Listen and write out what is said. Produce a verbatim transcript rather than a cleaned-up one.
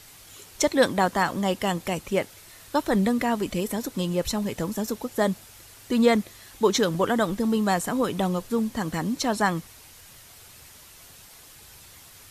Chất lượng đào tạo ngày càng cải thiện, góp phần nâng cao vị thế giáo dục nghề nghiệp trong hệ thống giáo dục quốc dân. Tuy nhiên, Bộ trưởng Bộ Lao động Thương binh và Xã hội Đào Ngọc Dung thẳng thắn cho rằng